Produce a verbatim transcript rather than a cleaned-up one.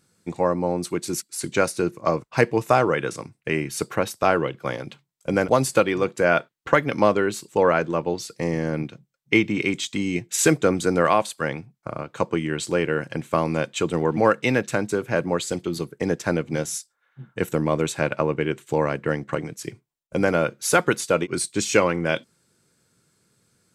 hormones, which is suggestive of hypothyroidism, a suppressed thyroid gland. And then one study looked at pregnant mothers' fluoride levels and A D H D symptoms in their offspring uh, a couple years later and found that children were more inattentive, had more symptoms of inattentiveness if their mothers had elevated fluoride during pregnancy. And then a separate study was just showing that